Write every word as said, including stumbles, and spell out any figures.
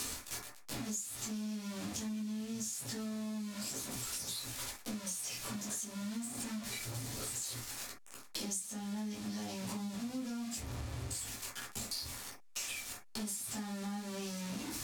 este, también he visto este, ¿cómo se llama esta? Que está la de la de Conjuro, está la de